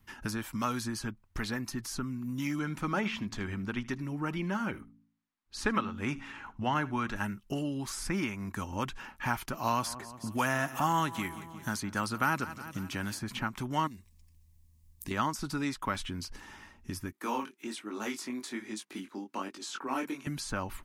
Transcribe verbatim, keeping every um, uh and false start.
as if Moses had presented some new information to him that he didn't already know. Similarly, why would an all-seeing God have to ask, "Where are you?" as he does of Adam in Genesis chapter one? The answer to these questions is that God is relating to his people by describing himself